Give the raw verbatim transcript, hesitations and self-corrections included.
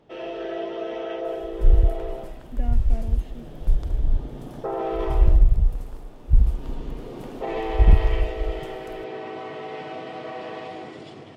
Да, хороший.